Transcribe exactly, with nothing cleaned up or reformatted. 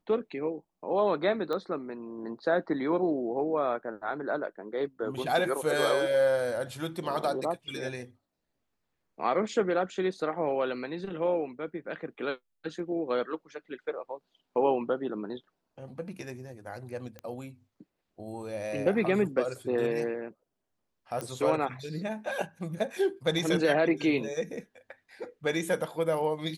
تركي. هو هو جامد اصلا من من ساعه اليورو، وهو كان عامل قلق، كان جايب مش جون في اليورو عارف حلو قوي. آه، انشيلوتي معود وما على الدكه بيلعبش كل ده يعني. ليه؟ ما اعرفش ما بيلعبش ليه الصراحه. هو لما نزل هو ومبابي في اخر كلاسيكو غير لكم شكل الفرقه خالص، هو ومبابي لما نزلوا. مبابي كده كده يا جدعان جامد قوي، مبابي وحظه جامد فقر في بس الدنيا. حظه بس هو فقر في نحس. الدنيا. باريس عامل زي هاري هتعمل كين. ال- باريس هتاخدها وهو مش